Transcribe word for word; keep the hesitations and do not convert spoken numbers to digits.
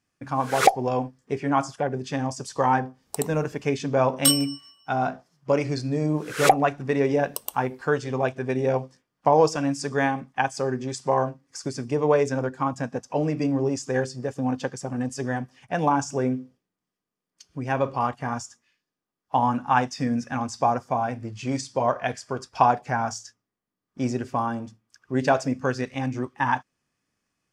the comment box below. If you're not subscribed to the channel, subscribe, hit the notification bell. Any uh, buddy who's new, if you haven't liked the video yet, I encourage you to like the video. Follow us on Instagram at Starter Juice Bar, exclusive giveaways and other content that's only being released there. So you definitely want to check us out on Instagram. And lastly, we have a podcast on iTunes and on Spotify, the Juice Bar Experts Podcast. Easy to find. Reach out to me personally at Andrew at